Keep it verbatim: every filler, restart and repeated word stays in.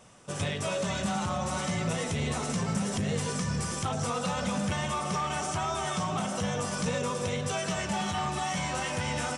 Sei dois da alma e vai virando mais vezes. A saudade um prego, o coração é um martelo. Ver o peito é dois da alma e vai virando.